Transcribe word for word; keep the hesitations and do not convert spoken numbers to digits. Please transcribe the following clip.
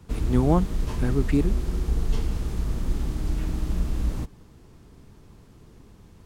A new one? I repeated.